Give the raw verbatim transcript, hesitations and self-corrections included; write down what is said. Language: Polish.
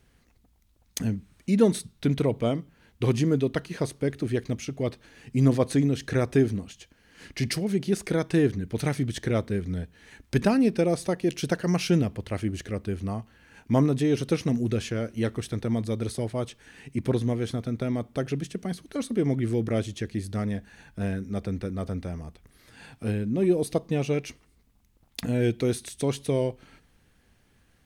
Idąc tym tropem, dochodzimy do takich aspektów jak na przykład innowacyjność, kreatywność. Czyli człowiek jest kreatywny, potrafi być kreatywny. Pytanie teraz takie, czy taka maszyna potrafi być kreatywna? Mam nadzieję, że też nam uda się jakoś ten temat zaadresować i porozmawiać na ten temat, tak żebyście Państwo też sobie mogli wyobrazić jakieś zdanie na ten, na ten temat. No i ostatnia rzecz, to jest coś, co